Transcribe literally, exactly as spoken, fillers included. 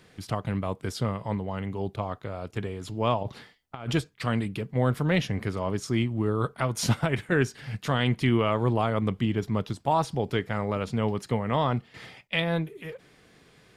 was talking about this uh, on the Wine and Gold Talk uh, today as well. Uh, just trying to get more information, because obviously we're outsiders trying to uh, rely on the beat as much as possible to kind of let us know what's going on. And it,